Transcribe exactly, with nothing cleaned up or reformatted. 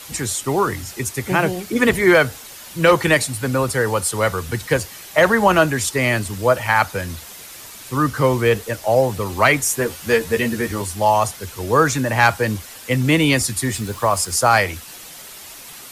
interest stories. It's to kind mm-hmm. of, even if you have no connection to the military whatsoever, because everyone understands what happened through COVID and all of the rights that, that, that individuals lost, the coercion that happened in many institutions across society.